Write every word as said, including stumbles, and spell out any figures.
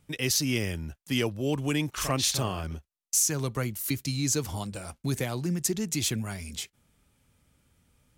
S E N, the award-winning Crunch Time. Celebrate fifty years of Honda with our limited edition range.